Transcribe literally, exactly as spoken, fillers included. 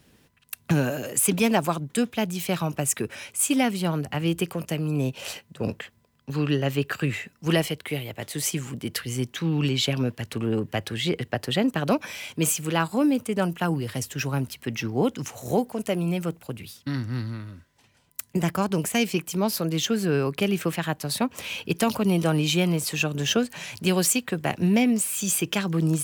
euh, c'est bien d'avoir deux plats différents, parce que si la viande avait été contaminée, donc vous l'avez crue, vous la faites cuire, il n'y a pas de souci, vous détruisez tous les germes patho- pathogènes, pathogènes, pardon, mais si vous la remettez dans le plat où il reste toujours un petit peu de jus ou autre, vous recontaminez votre produit. Mmh, mmh. D'accord, donc ça, effectivement, ce sont des choses auxquelles il faut faire attention. Et tant qu'on est dans l'hygiène et ce genre de choses, dire aussi que bah, même si c'est carbonisé,